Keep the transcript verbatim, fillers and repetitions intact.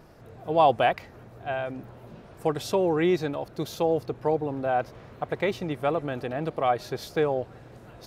a while back um, for the sole reason of to solve the problem that application development in enterprise is still